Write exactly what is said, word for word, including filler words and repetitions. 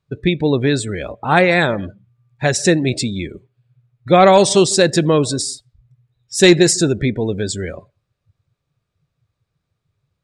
the people of Israel, I am, has sent me to you. God also said to Moses, say this to the people of Israel.